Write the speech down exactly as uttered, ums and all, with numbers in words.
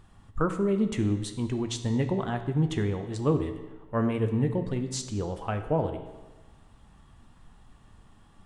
Perforated tubes into which the nickel active material is loaded are made of nickel-plated steel of high quality.